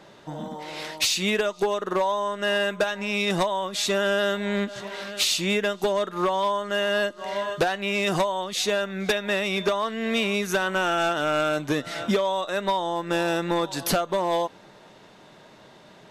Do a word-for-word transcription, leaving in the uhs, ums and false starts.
شیر قرآن بنی هاشم، شیر قرآن بنی هاشم به میدان میزند یا امام مجتبی.